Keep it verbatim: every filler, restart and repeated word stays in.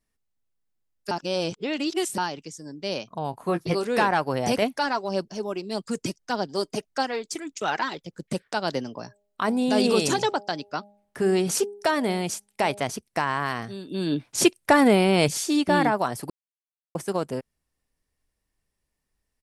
대가게 일사 이렇게 쓰는데 어 그걸 대가라고 해야 돼? 대가라고 해, 해버리면 그 대가가 너 대가를 치를 줄 알아? 할 때 그 대가가 되는 거야. 아니 나 이거 찾아봤다니까. 그 시가는 시가 있잖아 시가. 음, 음. 시가는 시가라고 음. 안 쓰고 쓰거든.